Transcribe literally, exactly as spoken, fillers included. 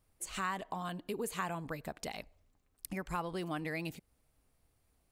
Had on, it was had on breakup day. You're probably wondering if